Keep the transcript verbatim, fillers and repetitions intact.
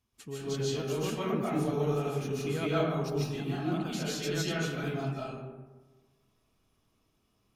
influenciadors per a favor de la filosofia augustiniana i la ciència experimental.